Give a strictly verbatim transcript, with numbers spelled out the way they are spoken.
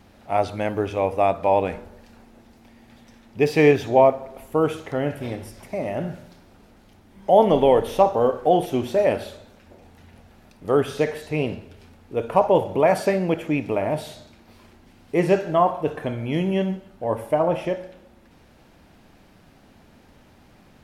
as members of that body. This is what First Corinthians ten on the Lord's Supper also says. Verse sixteen, the cup of blessing which we bless, is it not the communion or fellowship